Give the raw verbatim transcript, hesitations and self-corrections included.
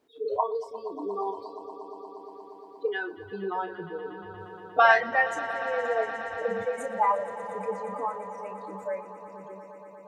should obviously not, you know, be likable. But that's okay, like, it is a balance because you can't expect your friends to just